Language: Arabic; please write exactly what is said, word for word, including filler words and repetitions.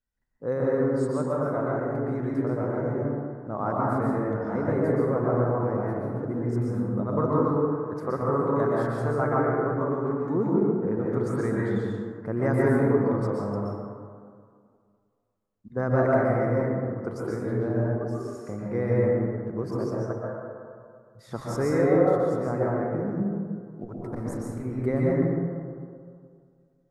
آه، الصغير يتفرج عليها، الكبير يتفرج عليها، لو قاعدين في عيلة يتفرجوا عليها برضه عادي، فاهم؟ فدي الميزة في الموضوع. أنا برضه اتفرجت برضه يعني الشخصية اللي عجبتني برضه من دول دول آه، دكتور سترينج. كان ليها فيلم برضه لو سمعت. ده بقى كان جامد، دكتور سترينج ده بص كان جامد. بص أنا الشخصية الشخصية عجبتني، والتمثيل جامد.